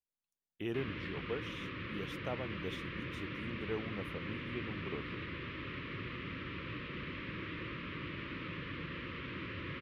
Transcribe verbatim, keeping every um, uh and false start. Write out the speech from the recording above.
Eren joves i estaven decidits a tindre una família nombrosa.